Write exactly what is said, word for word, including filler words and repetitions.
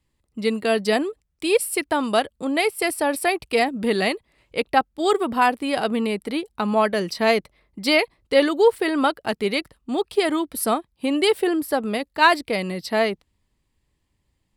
जिनकर जन्म तीस सितम्बर उन्नैस सए सड़सठि केँ भेलनि, एकटा पूर्व भारतीय अभिनेत्री आ मॉडल छथि जे तेलुगु फिल्मक अतिरिक्त मुख्य रूपसँ हिन्दी फिल्मसबमे काज कयने छथि।